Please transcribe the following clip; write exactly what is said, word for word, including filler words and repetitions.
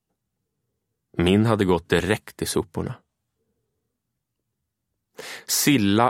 Min hade gått direkt i soporna. Silla